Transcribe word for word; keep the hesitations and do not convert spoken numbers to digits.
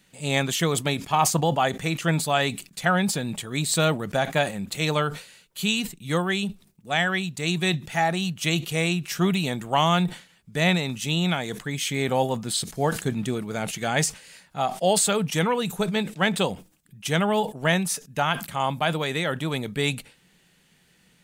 And the show is made possible by patrons like Terrence and Teresa, Rebecca and Taylor, Keith, Yuri, Larry, David, Patty, J K, Trudy and Ron, Ben and Jean. I appreciate all of the support. Couldn't do it without you guys. Uh, also, General Equipment Rental, general rents dot com. By the way, they are doing a big